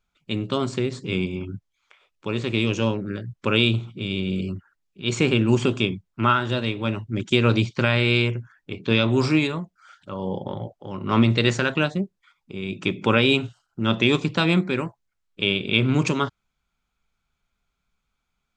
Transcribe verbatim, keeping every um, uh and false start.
Entonces, eh, por eso que digo yo, la- por ahí, eh, ese es el uso que, más allá de, bueno, me quiero distraer, estoy aburrido o, o no me interesa la clase, eh, que por ahí, no te digo que está bien, pero eh, es mucho más